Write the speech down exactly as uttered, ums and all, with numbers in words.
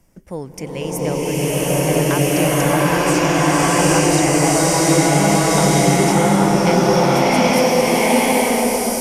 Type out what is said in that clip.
Pull delays the opening and update